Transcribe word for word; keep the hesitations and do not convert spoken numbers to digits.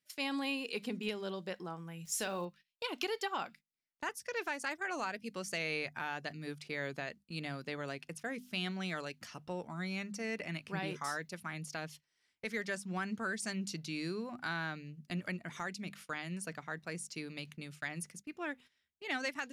family, it can be a little bit lonely. So yeah, get a dog. That's good advice. I've heard a lot of people say uh, that moved here that, you know, they were like, it's very family or like couple oriented, and it can right. be hard to find stuff if you're just one person to do, um, and, and hard to make friends, like a hard place to make new friends because people are, you know, they've had